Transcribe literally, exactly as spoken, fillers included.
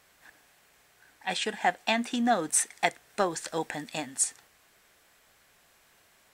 I should have empty nodes at both open ends.